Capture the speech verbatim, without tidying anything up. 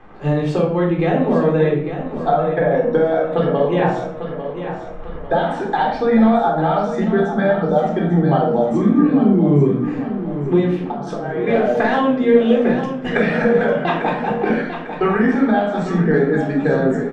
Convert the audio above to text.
And if so, where'd you get them, or were they? Okay, the, for the vocals? Yeah, for the vocals. Yeah. That's actually, you know what, I'm not a secrets man, but that's going to be my one secret. Ooh. We've, I'm sorry, we have found your limit. The reason that's a secret is because